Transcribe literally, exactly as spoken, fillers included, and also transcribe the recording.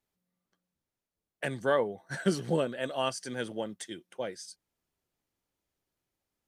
And Roe has won, and Austin has won two twice.